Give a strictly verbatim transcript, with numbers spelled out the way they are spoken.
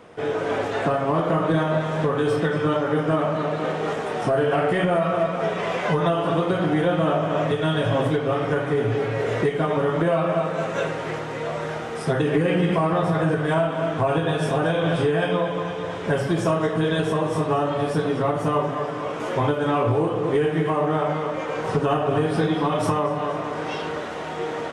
ਧੰਨਵਾਦ ਕਰਦੇ ਹਾਂ ਤੁਹਾਡੇ ਇਸ ਪਿੰਡ ਦਾ, ਨਗਰ ਦਾ, ਸਾਰੇ ਇਲਾਕੇ ਦਾ, ਉਹਨਾਂ ਪ੍ਰਬੰਧਕ ਵੀਰਾਂ ਦਾ ਜਿਨ੍ਹਾਂ ਨੇ ਹੌਸਲੇ ਬੁਲੰਦ ਕਰਕੇ ਇਹ ਕੰਮ ਰੰਭਿਆ। ਸਾਡੇ ਵੀਰਾਂ ਦੀ ਪਾਵਰ ਸਾਡੇ ਦਰਮਿਆਨ ਹਾਜ਼ਰ ਨੇ, ਸਾਰਿਆਂ ਨੂੰ ਜੈ ਨੂੰ। ਐਸ ਪੀ ਸਾਹਿਬ ਬੈਠੇ ਨੇ, ਸੌ ਸਰਦਾਰ ਜੀ ਸਿੰਘ ਬਰਾੜ ਸਾਹਿਬ, ਉਹਨਾਂ ਦੇ ਨਾਲ ਹੋਰ ਵੀਰਾਂ ਦੀ ਪਾਵਰ ਸਰਦਾਰ ਬਲੇਵ ਸਿੰਘ ਮਾਨ ਸਾਹਿਬ,